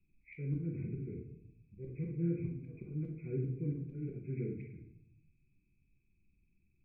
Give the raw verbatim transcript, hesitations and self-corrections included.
ସେମାନେ ଭାବିଲେ ବୋଧହୁଏ ହନ୍ତସନ୍ତ ଖାଇବାକୁ ନ ପାଇ ରାଜି ଯାଇଥିଲେ।